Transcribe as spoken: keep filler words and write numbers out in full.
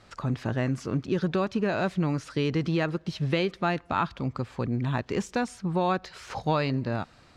Konferenz und Ihre dortige Eröffnungsrede, die ja wirklich weltweit Beachtung gefunden hat, ist das Wort Freunde